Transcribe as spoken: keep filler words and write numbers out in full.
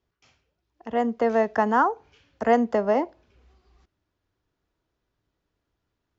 рен тв канал рен тв